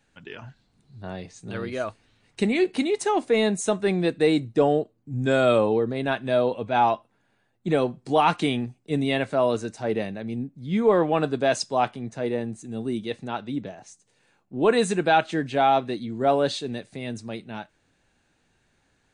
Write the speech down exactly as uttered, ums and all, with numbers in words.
idea. Nice, nice. There we go. Can you can you tell fans something that they don't know or may not know about, you know, blocking in the N F L as a tight end? I mean, you are one of the best blocking tight ends in the league, if not the best. What is it about your job that you relish and that fans might not?